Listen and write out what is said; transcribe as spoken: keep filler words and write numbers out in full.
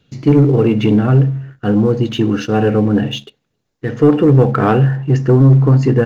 stilul original al muzicii ușoare românești. Efortul vocal este unul considerabil